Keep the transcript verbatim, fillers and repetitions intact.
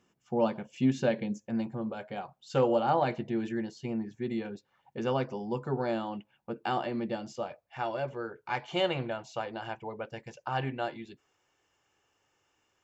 for like a few seconds and then coming back out. So what I like to do is you're going to see in these videos is I like to look around without aiming down sight. However, I can aim down sight and not have to worry about that because I do not use it.